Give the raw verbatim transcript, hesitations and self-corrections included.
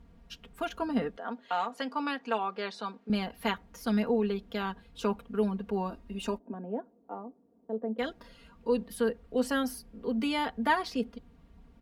Först kommer huden. Ja. Sen kommer ett lager som, med fett som är olika tjockt beroende på hur tjock man är. Ja. Helt enkelt. Och, så, och, sen, och det, där sitter